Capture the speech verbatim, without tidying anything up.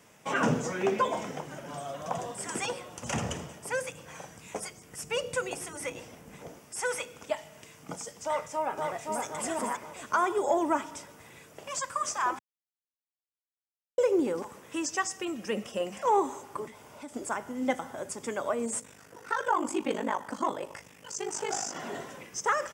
Susie? Susie? S speak to me, Susie. Susie. Yeah. It's, it's, all, it's all right, Mother. It's all right, Mother. Are you all right? Yes, of course I am. Killing you. He's just been drinking. Oh, good heavens, I've never heard such a noise. How long's he been an alcoholic? Since his stag